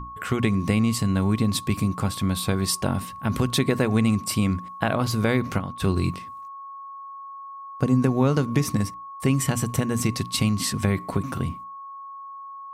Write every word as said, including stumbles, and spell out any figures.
recruiting Danish and Norwegian-speaking customer service staff and put together a winning team that I was very proud to lead. But in the world of business, things has a tendency to change very quickly.